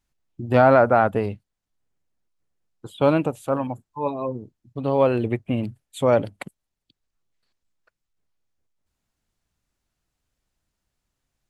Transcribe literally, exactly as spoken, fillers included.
دي على ده عادية. السؤال انت تسأله المفروض هو المفروض هو اللي باتنين سؤالك.